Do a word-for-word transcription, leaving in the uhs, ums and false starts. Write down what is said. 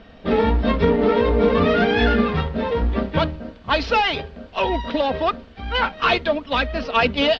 But I say, old Clawfoot, I don't like this idea